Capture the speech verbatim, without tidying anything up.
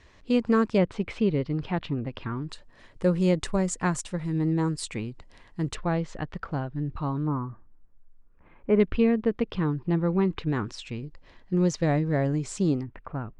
He had not yet succeeded in catching the Count, though he had twice asked for him in Mount Street, and twice at the club in Pall Mall. It appeared that the Count never went to Mount Street, and was very rarely seen at the club.